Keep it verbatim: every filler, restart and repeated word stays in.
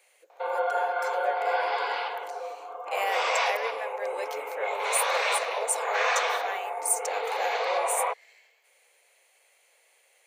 with the color bar. And I remember looking for all these things, and it was hard to find stuff that was